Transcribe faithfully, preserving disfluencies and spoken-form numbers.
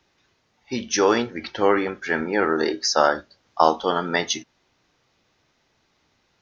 He joined Victorian Premier League side Altona Magic.